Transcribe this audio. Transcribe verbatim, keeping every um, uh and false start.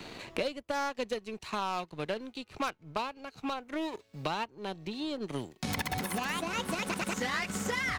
cái ta cái chân thao của đơn kí mặt bát nát mặt ru bát nát điên ru